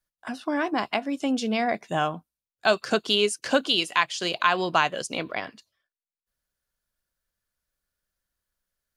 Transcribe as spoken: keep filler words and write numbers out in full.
That's where I'm at. Everything generic, though. Oh, cookies. Cookies, actually, I will buy those name brand.